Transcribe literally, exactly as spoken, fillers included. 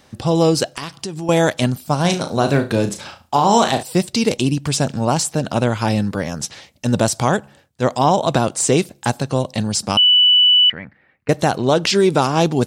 polos, activewear, and fine leather goods, all at fifty to eighty percent less than other high-end brands. And the best part? They're all about safe, ethical, and responsible manufacturing. Get that luxury vibe